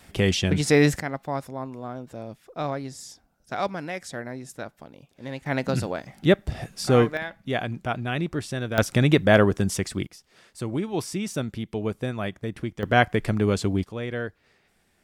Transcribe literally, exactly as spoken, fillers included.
Would you say this kind of falls along the lines of, oh, I just, so, oh, my neck's hurt, and I just stuff funny, and then it kind of goes away? Yep. So, like yeah, about ninety percent of that's going to get better within six weeks. So we will see some people within, like, they tweak their back, they come to us a week later.